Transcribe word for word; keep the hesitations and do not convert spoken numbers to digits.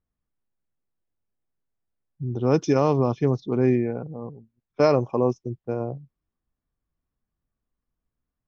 دلوقتي اه بقى في مسؤولية، آه، فعلا خلاص انت.